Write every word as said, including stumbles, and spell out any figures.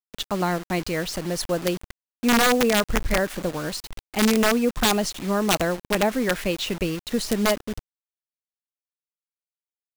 alarmed, my dear," said Miss Woodley. "You know we are prepared for the worst, and you know you promised your mother, whatever your fate should be, to submit